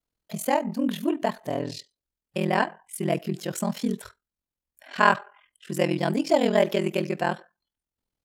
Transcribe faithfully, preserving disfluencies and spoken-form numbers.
Et ça, donc, je vous le partage. Et là, c'est la culture sans filtre. Ah, je vous avais bien dit que j'arriverais à le caser quelque part.